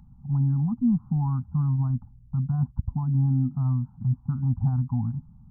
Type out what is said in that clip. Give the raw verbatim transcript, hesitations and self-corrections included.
when you're looking for sort of like the best plugin of a certain category,